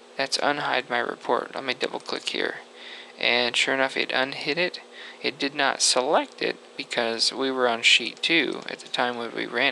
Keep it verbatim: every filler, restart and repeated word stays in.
Let's unhide my report. Let me double click here. And sure enough, it unhid it. It did not select it because we were on sheet two at the time when we ran